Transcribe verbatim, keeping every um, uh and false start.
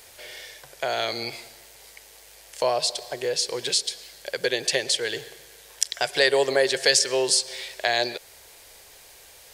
um, fast, I guess, or just a bit intense, really. I've played all the major festivals, and